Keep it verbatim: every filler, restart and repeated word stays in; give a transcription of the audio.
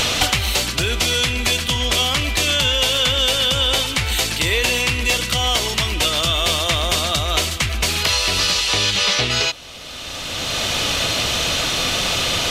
Бүгүнкү туулган күн, келеңдер калмаңдар.